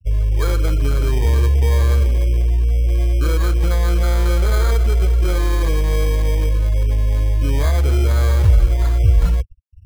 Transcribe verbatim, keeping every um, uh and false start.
We've been to the waterfall, river town and head to the floor. You are the love.